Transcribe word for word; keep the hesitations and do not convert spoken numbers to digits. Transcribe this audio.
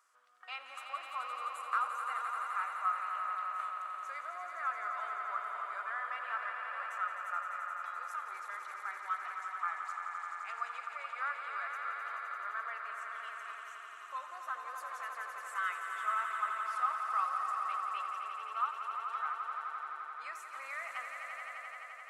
And his portfolio looks outstanding with high-quality images. So if you're working on your own portfolio, there are many other cool examples out there. Do some research and find one that inspires you. And when you create your U X portfolio, remember these key tips. Focus on user-centered design to show off how you solve problems and make things people love to interact with. Use clear and